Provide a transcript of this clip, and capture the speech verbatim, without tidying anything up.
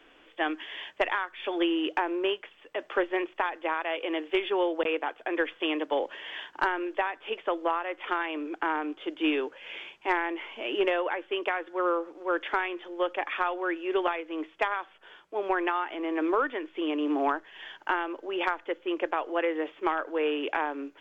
system that actually um, makes uh, presents that data in a visual way that's understandable. Um, that takes a lot of time um, to do. And, you know, I think as we're we're trying to look at how we're utilizing staff when we're not in an emergency anymore, um, we have to think about what is a smart way um,